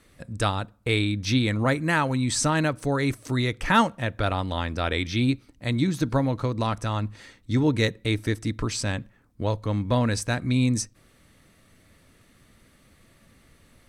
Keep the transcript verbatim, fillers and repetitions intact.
dot a g. And right now, when you sign up for a free account at bet online dot a g and use the promo code LOCKEDON, you will get a fifty percent welcome bonus. That means